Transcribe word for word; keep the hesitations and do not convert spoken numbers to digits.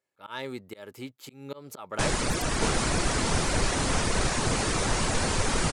कांय विद्यार्थी चिंगम चाबडायत.